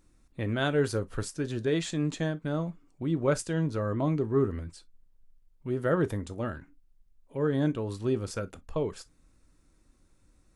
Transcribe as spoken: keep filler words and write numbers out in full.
In matters of prestidigitation, Champ Nell, we Westerns are among the rudiments. We have everything to learn. Orientals leave us at the post.